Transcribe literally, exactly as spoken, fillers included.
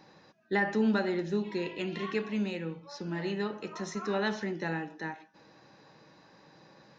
La tumba del duque Enrique I, su marido, está situada frente al altar.